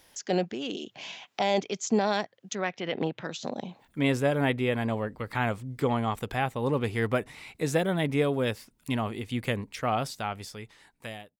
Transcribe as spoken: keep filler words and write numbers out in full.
it's going to be. And it's not directed at me personally. I mean, is that an idea, and I know we're we're kind of going off the path a little bit here, but is that an idea with, you know, if you can trust, obviously, that